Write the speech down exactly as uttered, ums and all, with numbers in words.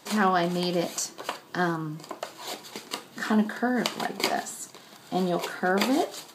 how I made it um, kind of curved like this. And you'll curve it